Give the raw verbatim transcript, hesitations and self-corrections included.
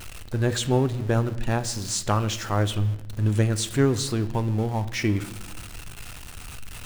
The next moment he bounded past his astonished tribesmen and advanced fearlessly upon the Mohawk chief.